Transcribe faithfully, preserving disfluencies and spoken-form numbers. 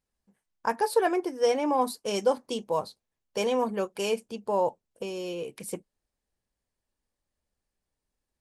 Acá solamente tenemos eh, dos tipos. Tenemos lo que es tipo eh, que se